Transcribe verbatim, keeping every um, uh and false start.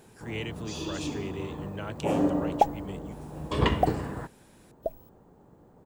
creatively frustrated, you're not getting the right treatment. You